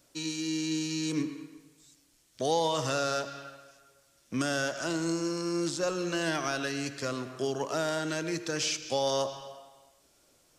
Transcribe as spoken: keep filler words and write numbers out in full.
طه ما أنزلنا عليك القرآن لتشقى